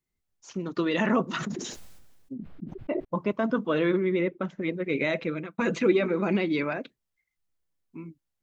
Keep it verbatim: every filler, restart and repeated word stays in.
si no tuviera ropa. ¿O qué tanto podré vivir mi vida viendo que cada que va una patrulla me van a llevar? Mm.